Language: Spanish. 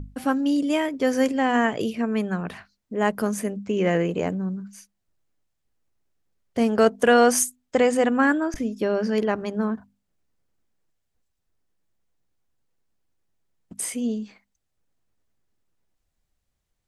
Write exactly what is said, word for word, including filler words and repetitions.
Familia, yo soy la hija menor, la consentida, dirían unos. Tengo otros tres hermanos y yo soy la menor. Sí,